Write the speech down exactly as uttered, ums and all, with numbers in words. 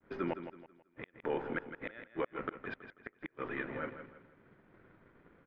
the most both men and women, particularly in women.